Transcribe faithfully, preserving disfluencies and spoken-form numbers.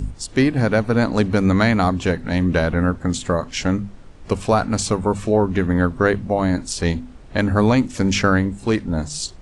Speed had evidently been the main object aimed at in her construction, the flatness of her floor giving her great buoyancy, and her length ensuring fleetness.